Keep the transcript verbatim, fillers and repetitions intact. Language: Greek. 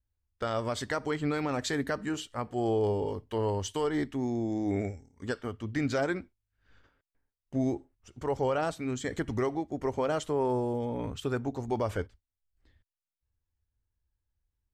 τα βασικά που έχει νόημα να ξέρει κάποιος από το story του, για το, του Din Djarin που προχωρά στην ουσία, και του Grogu που προχωρά στο, στο The Book of Boba Fett.